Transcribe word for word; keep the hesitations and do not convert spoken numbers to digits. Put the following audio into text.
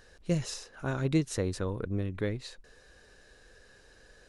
"Yes, I, I did say so," admitted Grace.